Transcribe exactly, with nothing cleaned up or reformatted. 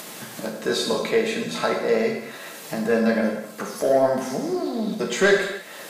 at this location, it's height A, and then they're going to perform the trick